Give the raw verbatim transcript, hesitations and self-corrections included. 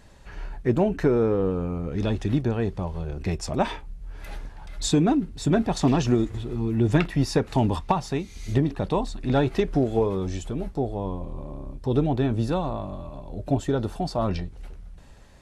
Et donc, euh, il a été libéré par euh, Gaïd Salah. Ce même, ce même personnage, le, le vingt-huit septembre passé, deux mille quatorze, il a été pour, euh, justement pour, euh, pour demander un visa au consulat de France à Alger.